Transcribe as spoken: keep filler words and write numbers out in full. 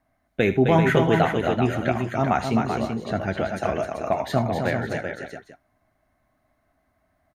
北部帮社会党的秘书长阿马辛格向他转交了搞笑诺贝尔奖。